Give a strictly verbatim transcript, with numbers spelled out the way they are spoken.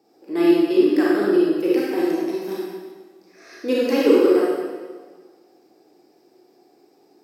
Này Yến cảm ơn Miền về các bài tập Anh văn. Nhưng thái độ của